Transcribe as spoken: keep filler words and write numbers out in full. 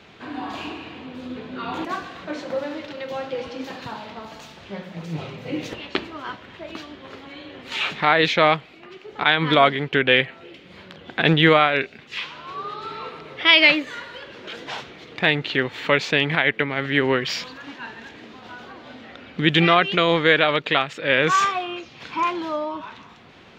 और सुबह में भी तुमने बहुत टेस्टी सा खाया था। Hi Isha, I am vlogging today and you are. Hi guys. Thank you for saying hi to my viewers. We do not know where our class is. Hi. Hello.